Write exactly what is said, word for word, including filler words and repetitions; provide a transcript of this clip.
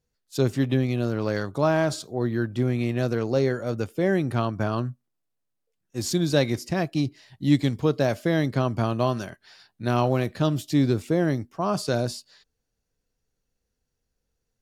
So if you're doing another layer of glass or you're doing another layer of the fairing compound, as soon as that gets tacky, you can put that fairing compound on there. Now, when it comes to the fairing process,